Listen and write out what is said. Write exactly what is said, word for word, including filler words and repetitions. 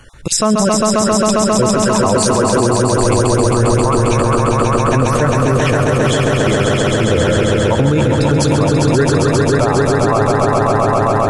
The sunlight over the house and the friendly shadows here and there only intensified.